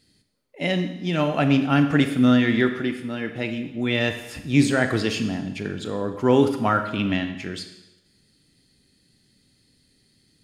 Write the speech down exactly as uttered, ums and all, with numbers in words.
And, you know, I mean, I'm pretty familiar, you're pretty familiar, Peggy, with user acquisition managers or growth marketing managers.